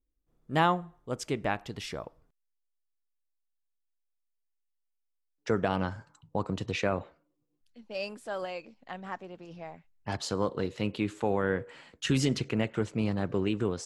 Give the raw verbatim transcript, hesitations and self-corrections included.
Now, let's get back to the show. Jordana, welcome to the show. Thanks, Oleg. I'm happy to be here. Absolutely. Thank you for choosing to connect with me. And I believe it was